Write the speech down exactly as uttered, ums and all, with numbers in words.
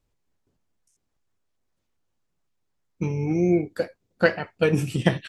อืมก็ก็แอปเปิลเนี่ย